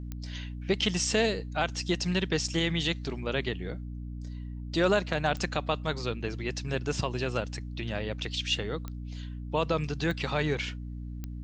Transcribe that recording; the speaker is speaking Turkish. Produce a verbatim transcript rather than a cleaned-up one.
Ve kilise artık yetimleri besleyemeyecek durumlara geliyor. Diyorlar ki hani artık kapatmak zorundayız. Bu yetimleri de salacağız artık. Dünyaya yapacak hiçbir şey yok. Bu adam da diyor ki hayır.